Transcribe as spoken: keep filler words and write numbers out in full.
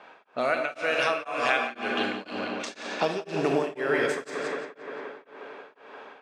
All right, now Fred, how long have you lived in Des Moines? I've lived in Des Moines area for